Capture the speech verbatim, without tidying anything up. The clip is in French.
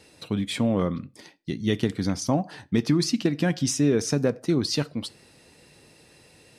introduction euh, il y a quelques instants, mais tu es aussi quelqu'un qui sait s'adapter aux circonstances.